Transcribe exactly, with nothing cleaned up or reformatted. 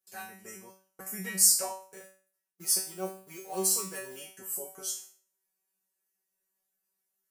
standard label. But we didn't stop there. We said, you know, we also then need to focus